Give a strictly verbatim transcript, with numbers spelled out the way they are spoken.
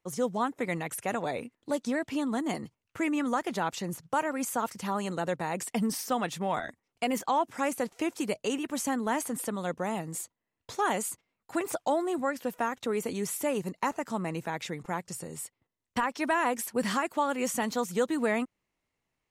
you'll want for your next getaway, like European linen, premium luggage options, buttery soft Italian leather bags, and so much more. And is all priced at fifty to eighty percent less than similar brands. Plus, Quince only works with factories that use safe and ethical manufacturing practices. Pack your bags with high-quality essentials you'll be wearing.